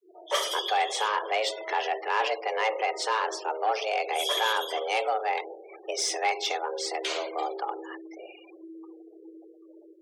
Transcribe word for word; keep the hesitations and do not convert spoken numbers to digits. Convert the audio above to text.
a to je car, kaže, tražite najpre carstva Božjega i pravde njegove i sve će vam se drugo dodati.